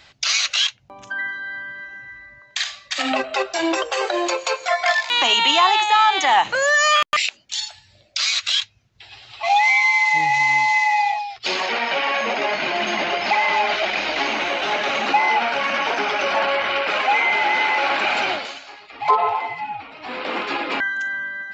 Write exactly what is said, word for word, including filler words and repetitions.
Baby Alexander.